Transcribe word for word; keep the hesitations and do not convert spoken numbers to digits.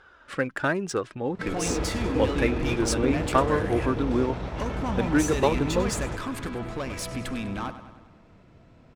different kinds of motives, obtaining this way power over the will and bring about the most comfortable place between not